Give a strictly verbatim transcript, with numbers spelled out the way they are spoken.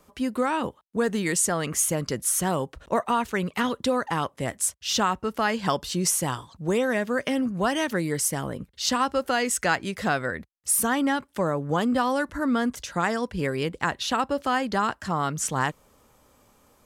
you grow. Whether you're selling scented soap or offering outdoor outfits, Shopify helps you sell. Wherever and whatever you're selling, Shopify's got you covered. Sign up for a one dollar per month trial period at shopify.com slash